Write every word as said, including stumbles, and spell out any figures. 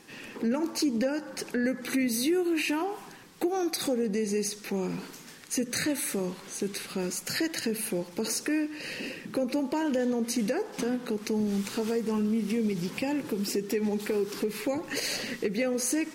l'antidote le plus urgent contre le désespoir. C'est très fort, cette phrase, très très fort, parce que quand on parle d'un antidote, hein, quand on travaille dans le milieu médical, comme c'était mon cas autrefois, eh bien on sait